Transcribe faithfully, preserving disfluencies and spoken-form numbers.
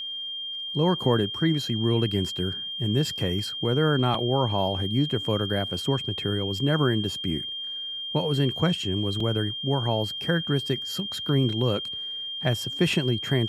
Lower court had previously ruled against her. In this case, whether or not Warhol had used her photograph as source material was never in dispute. What was in question was whether Warhol's characteristic silk-screened look had sufficiently transformed